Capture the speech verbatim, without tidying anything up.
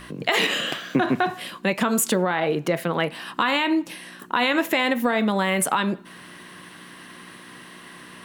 When it comes to Ray, definitely. I am I am a fan of Ray Milland's. I'm